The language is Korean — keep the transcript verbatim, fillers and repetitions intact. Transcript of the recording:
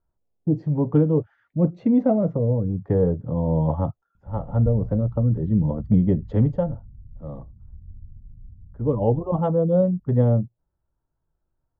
그치. 뭐 그래도 뭐 취미 삼아서 이렇게 어 하 하 한다고 생각하면 되지 뭐. 이게 재밌잖아. 어. 그걸 업으로 하면은 그냥